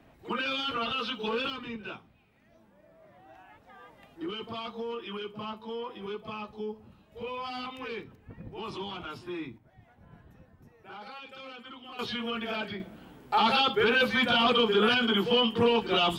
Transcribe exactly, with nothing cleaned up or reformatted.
Kule watu wakasikohera minda. Iwe pako, iwe pako, iwe pako. Kwa amwe, ozo wanastay. Nakali taura ndiru kumasimu ndikati. Aka benefit out of the land reform program.